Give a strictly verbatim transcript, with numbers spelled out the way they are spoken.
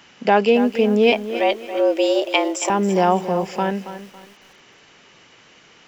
Daging penyet, red ruby, and Sam Lau Hor Fun.